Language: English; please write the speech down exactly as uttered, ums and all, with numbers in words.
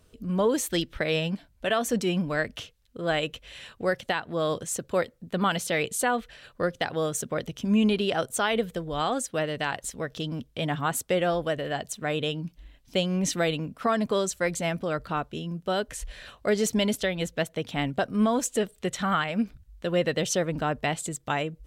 mostly praying, but also doing work, like work that will support the monastery itself, work that will support the community outside of the walls, whether that's working in a hospital, whether that's writing things, writing chronicles, for example, or copying books, or just ministering as best they can. But most of the time, the way that they're serving God best is by